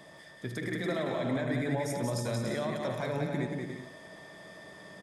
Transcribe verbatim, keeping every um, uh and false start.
تفتكر كده لو اجنبي جه مصر مثلا ايه اكتر حاجه ممكن